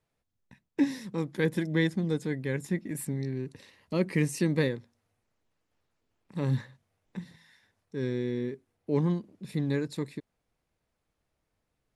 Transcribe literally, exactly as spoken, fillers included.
O Patrick Bateman da çok gerçek isim gibi. Ama Christian Bale. Ee, onun filmleri çok iyi.